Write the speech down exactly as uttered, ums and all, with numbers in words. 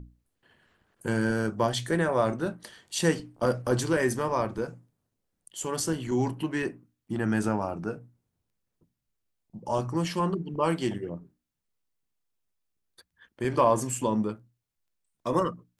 Ee, başka ne vardı? Şey, a- acılı ezme vardı. Sonrasında yoğurtlu bir yine meze vardı. Aklıma şu anda bunlar geliyor. Benim de ağzım sulandı. Ama